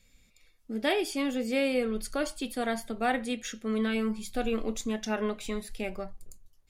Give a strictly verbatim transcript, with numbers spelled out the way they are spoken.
Wydaje się, że dzieje ludzkości coraz to bardziej przypominają historię ucznia czarnoksięskiego.